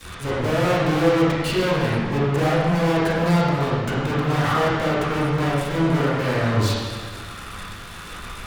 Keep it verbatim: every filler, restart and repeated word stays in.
The bad Lord kill him, would drive me like a madman to dig my heart out with my fingernails.